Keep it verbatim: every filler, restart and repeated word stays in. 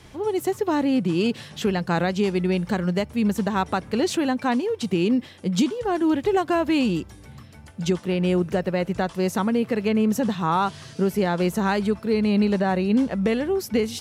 වනි සැසිවාරයේදී ශ්‍රී ලංකා රජය වෙනුවෙන් කරුණු දැක්වීම සඳහා පත් කළ ශ්‍රී ලංකා නියෝජිතයින් ජිනීවා නුවරට ළඟා වෙයි. යුක්‍රේනයේ උද්ගතව ඇති තත්ත්වය සමනය කර ගැනීම සඳහා රුසියාවේ සහ යුක්‍රේනයේ නිලධාරීන් බෙලරුස් දේශ